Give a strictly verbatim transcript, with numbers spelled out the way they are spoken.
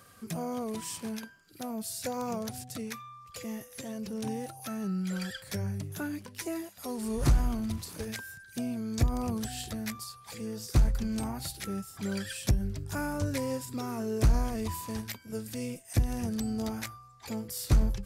Ocean, no softy, can't handle it when I cry. I get overwhelmed with emotions, feels like I'm lost with motion. I live my life in the V N Y, don't smoke